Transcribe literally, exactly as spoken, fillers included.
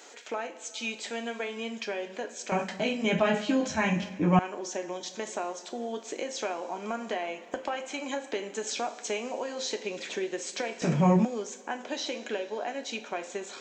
Flights due to an Iranian drone that struck a nearby fuel tank. Iran also launched missiles towards Israel on Monday. The fighting has been disrupting oil shipping through the Strait of Hormuz and pushing global energy prices